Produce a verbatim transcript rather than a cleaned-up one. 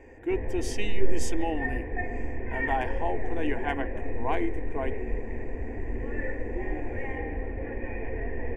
Good to see you this morning, and I hope that you have a great, great